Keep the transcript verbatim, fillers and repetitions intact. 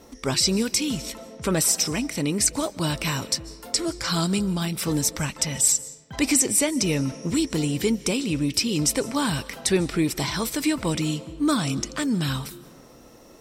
brushing your teeth, from a strengthening squat workout to a calming mindfulness practice. Because at Zendium, we believe in daily routines that work to improve the health of your body, mind, and mouth.